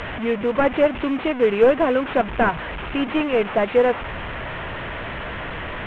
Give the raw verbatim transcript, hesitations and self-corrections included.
युट्यूबाचेर तुमचे व्हिडियोय घालूंक शकता टिचिंग एड्साचेर